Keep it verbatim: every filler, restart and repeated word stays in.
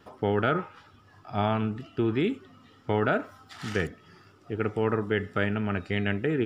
Powder on to the powder bed. ఇక్కడ powder bed పైన మనకి ఏంటంటే